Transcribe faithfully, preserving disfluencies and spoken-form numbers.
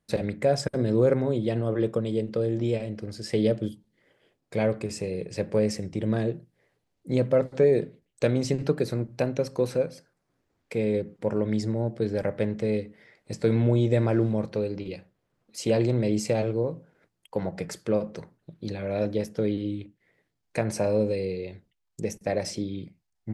sea, a mi casa, me duermo y ya no hablé con ella en todo el día, entonces ella, pues claro que se, se puede sentir mal. Y aparte, también siento que son tantas cosas que por lo mismo, pues de repente estoy muy de mal humor todo el día. Si alguien me dice algo, como que exploto. Y la verdad ya estoy cansado de, de estar así